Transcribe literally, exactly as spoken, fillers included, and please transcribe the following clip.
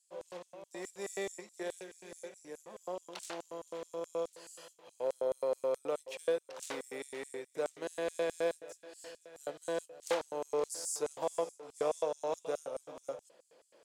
حالا که دیدمت همه قصه هم یادم